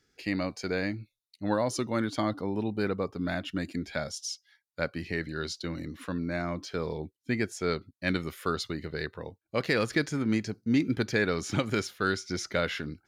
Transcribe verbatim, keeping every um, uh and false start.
came out today. And we're also going to talk a little bit about the matchmaking tests that Behavior is doing from now till, I think it's the end of the first week of April. Okay, let's get to the meat, meat and potatoes of this first discussion.